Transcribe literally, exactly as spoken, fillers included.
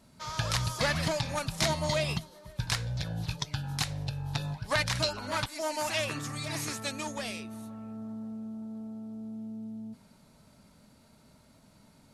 Red coat one formal eight. Red coat one formal eight. This is the new wave.